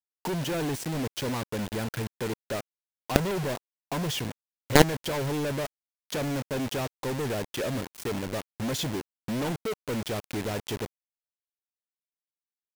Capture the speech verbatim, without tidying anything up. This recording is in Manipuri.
ꯀꯨꯝꯖꯥ ꯂꯤꯁꯤꯡ ꯑꯃ ꯆꯃꯥꯄꯟ ꯌꯥꯡꯈꯩ ꯇꯔꯨꯛꯇ ꯑꯅꯧꯕ ꯑꯃꯁꯨꯡ ꯍꯦꯟꯅ ꯆꯥꯎꯍꯜꯂꯕ ꯆꯝꯅ ꯄꯟꯖꯥꯕ ꯀꯧꯕ ꯔꯥꯖ꯭ꯌ ꯑꯃ ꯁꯦꯝꯂꯒ ꯃꯁꯤꯕꯨ ꯅꯣꯡꯄꯣꯛ ꯄꯟꯖꯥꯕꯀꯤ ꯔꯥꯖ꯭ꯌꯒ